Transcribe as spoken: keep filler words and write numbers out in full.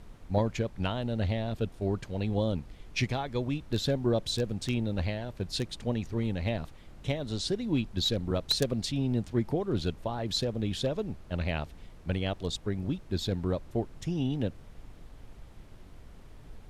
March up nine and a half at four twenty-one. Chicago wheat December up seventeen and a half at six twenty-three and a half. Kansas City wheat December up seventeen and three quarters at five seventy-seven and a half. Minneapolis spring wheat December up fourteen at